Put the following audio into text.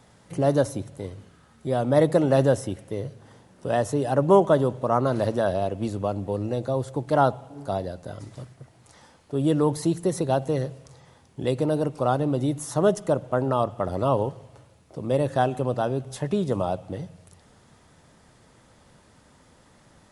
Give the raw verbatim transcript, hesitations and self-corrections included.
लहजा सीखते हैं या अमेरिकन लहजा सीखते हैं, तो ऐसे ही अरबों का जो पुराना लहजा है अरबी ज़ुबान बोलने का, उसको किरात कहा जाता है आमतौर पर। तो ये लोग सीखते सिखाते हैं, लेकिन अगर कुरान मजीद समझ कर पढ़ना और पढ़ाना हो तो मेरे ख्याल के मुताबिक छठी जमात में